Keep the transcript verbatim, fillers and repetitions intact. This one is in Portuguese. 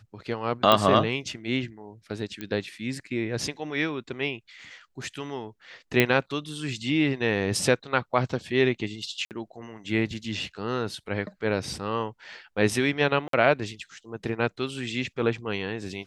porque é um hábito Aham. excelente mesmo fazer atividade física. E assim como eu, eu também costumo treinar todos os dias, né? Exceto na quarta-feira, que a gente tirou como um dia de descanso para recuperação. Mas eu e minha namorada, a gente costuma treinar todos os dias pelas manhãs. A gente